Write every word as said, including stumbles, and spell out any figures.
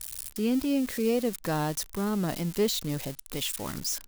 The Indian creative gods Brahma and Vishnu had fish forms.